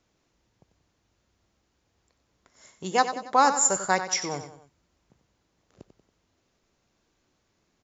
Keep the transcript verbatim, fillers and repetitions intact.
я купаться хочу